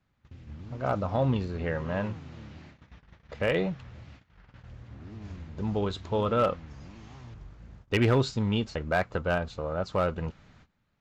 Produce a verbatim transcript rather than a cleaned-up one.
My God, the homies is here, man. Okay. Them boys pull it up. They be hosting meets like back to back, so that's why I've been